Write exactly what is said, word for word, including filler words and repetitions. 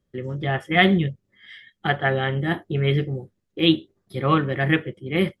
salimos ya hace años a Taganga y me dice como, hey, quiero volver a repetir esto.